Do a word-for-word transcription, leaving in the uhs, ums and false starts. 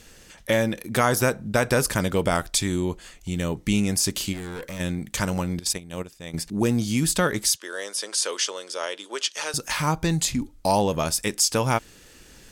And guys, that, that does kind of go back to, you know, being insecure and kind of wanting to say no to things. When you start experiencing social anxiety, which has happened to all of us, it still happens.